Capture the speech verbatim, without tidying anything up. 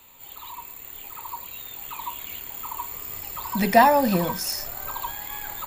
The Garo Hills.